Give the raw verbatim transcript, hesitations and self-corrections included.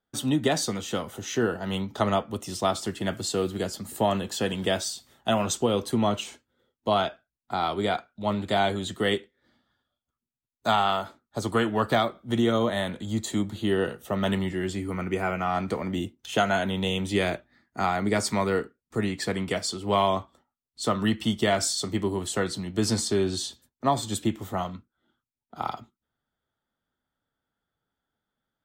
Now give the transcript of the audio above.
some new guests on the show for sure. I mean, coming up with these last thirteen episodes, we got some fun, exciting guests. I don't want to spoil too much, but uh, we got one guy who's great, uh, has a great workout video and YouTube here from Mendham, New Jersey, who I'm going to be having on. Don't want to be shouting out any names yet. Uh, and we got some other pretty exciting guests as well. Some repeat guests, some people who have started some new businesses, and also just people from uh,